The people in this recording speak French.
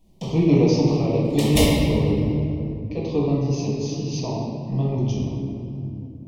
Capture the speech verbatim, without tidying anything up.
Rue de la Centrale Benoît Poiré, quatre-vingt-dix-sept, six cents Mamoudzou